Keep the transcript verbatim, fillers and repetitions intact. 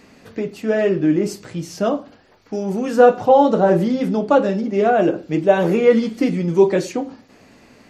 perpétuelle de l'Esprit Saint pour vous apprendre à vivre, non pas d'un idéal, mais de la réalité d'une vocation